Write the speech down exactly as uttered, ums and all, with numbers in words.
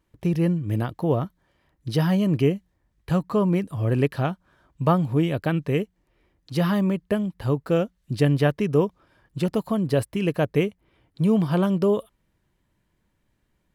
ᱛᱤᱨᱮᱱ ᱢᱮᱱᱟᱜ ᱠᱚᱣᱟ ᱡᱟᱦᱟᱸᱭᱮᱱ ᱜᱮ ᱴᱷᱟᱹᱣᱠᱟᱹ ᱢᱤᱫ ᱦᱚᱲᱞᱮᱠᱷᱟ ᱵᱟᱝ ᱦᱩᱭ ᱟᱠᱟᱱᱛᱮ ᱡᱟᱦᱟᱸᱭ ᱢᱤᱫᱴᱟᱝ ᱴᱷᱟᱹᱣᱠᱟᱹ ᱡᱚᱱᱡᱟᱹᱛᱤ ᱫᱚ ᱡᱚᱛᱚᱠᱷᱚᱱ ᱡᱟᱹᱥᱛᱤ ᱞᱮᱠᱟᱛᱮ ᱧᱩᱢ ᱦᱟᱞᱟᱝ ᱫᱚ